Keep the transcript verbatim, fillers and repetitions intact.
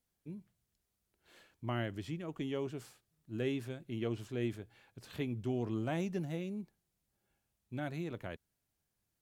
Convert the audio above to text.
Hm? Maar we zien ook in Jozef leven, in Jozefs leven, het ging door lijden heen naar heerlijkheid.